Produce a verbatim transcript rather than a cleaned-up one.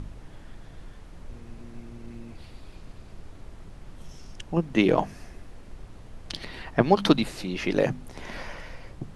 Oddio. È molto difficile.